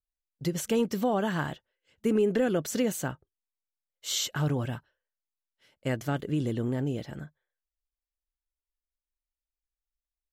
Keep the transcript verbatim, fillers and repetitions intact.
Du ska inte vara här. Det är min bröllopsresa. Shh, Aurora. Edvard ville lugna ner henne.